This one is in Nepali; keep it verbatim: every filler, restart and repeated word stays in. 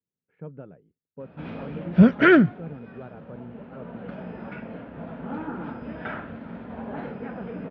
शब्दलाई पछि अनुकरणद्वारा पनि